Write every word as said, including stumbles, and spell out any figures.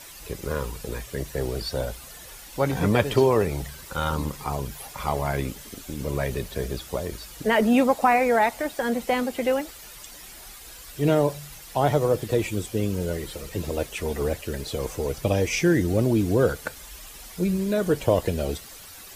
it now, and I think there was a, what do you a think maturing um, of how I related to his plays. Now, do you require your actors to understand what you're doing? You know, I have a reputation as being a very sort of intellectual director and so forth, but I assure you, when we work, we never talk in those